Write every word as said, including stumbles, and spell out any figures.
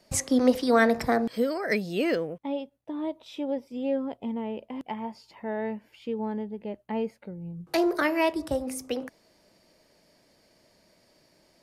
Scheme if you want to come. Who are you? I thought she was you, and I asked her if she wanted to get ice cream. I'm already getting sprinkled.